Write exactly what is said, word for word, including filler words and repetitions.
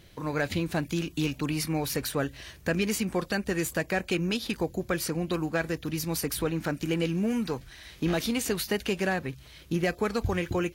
pornografía infantil y el turismo sexual. También es importante destacar que México ocupa el segundo lugar de turismo sexual infantil en el mundo. Imagínese usted qué grave. Y de acuerdo con el colectivo